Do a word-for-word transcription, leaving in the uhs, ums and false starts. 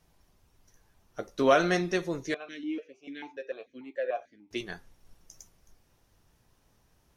Actualmente funcionan allí oficinas de Telefónica de Argentina.